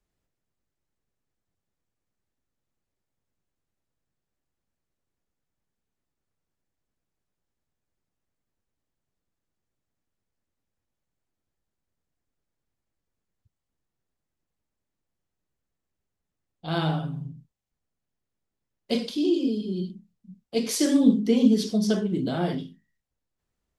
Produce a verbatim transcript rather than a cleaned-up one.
Ah, é que é que você não tem responsabilidade.